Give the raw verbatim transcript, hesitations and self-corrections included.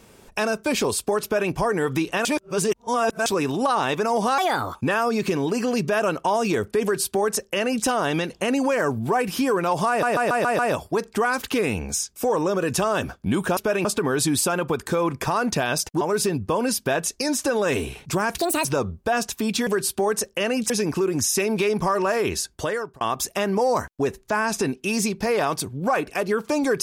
An official sports betting partner of the N F L, is actually live in Ohio. Now you can legally bet on all your favorite sports anytime and anywhere right here in Ohio with DraftKings. For a limited time, new betting customers who sign up with code CONTEST will in bonus bets instantly. DraftKings has the best featured favorite sports anytime, including same-game parlays, player props, and more with fast and easy payouts right at your fingertips.